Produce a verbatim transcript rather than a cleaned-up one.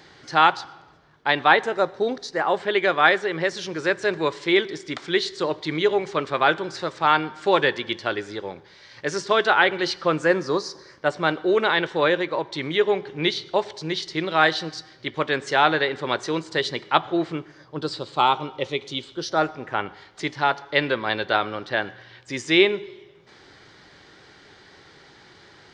Tat. Ein weiterer Punkt, der auffälligerweise im hessischen Gesetzentwurf fehlt, ist die Pflicht zur Optimierung von Verwaltungsverfahren vor der Digitalisierung. Es ist heute eigentlich Konsensus, dass man ohne eine vorherige Optimierung nicht, oft nicht hinreichend die Potenziale der Informationstechnik abrufen und das Verfahren effektiv gestalten kann. Zitat Ende, meine Damen und Herren. Sie sehen,